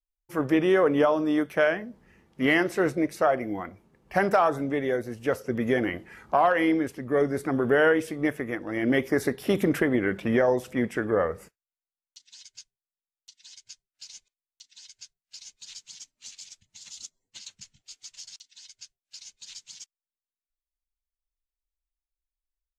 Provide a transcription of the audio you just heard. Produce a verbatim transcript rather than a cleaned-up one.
for video and Yell in the U K? The answer is an exciting one. ten thousand videos is just the beginning. Our aim is to grow this number very significantly and make this a key contributor to Yell's future growth.